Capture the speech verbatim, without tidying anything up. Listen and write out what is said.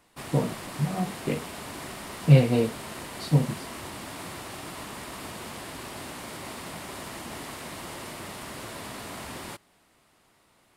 そうだなって。ええええ、そうです。